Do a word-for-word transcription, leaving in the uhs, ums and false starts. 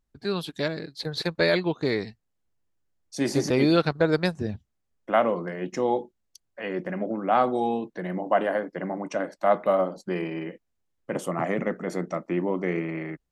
Entiendo, sí que hay- sie- siempre hay algo que, Sí, sí, que te sí, ayuda a cambiar de mente. claro. De hecho, eh, tenemos un lago, tenemos varias, tenemos muchas estatuas de personajes representativos de